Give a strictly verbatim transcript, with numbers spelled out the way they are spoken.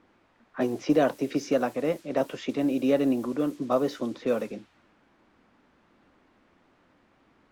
Aintzira artifizialak ere eratu ziren hiriaren inguruan babes funtzioarekin.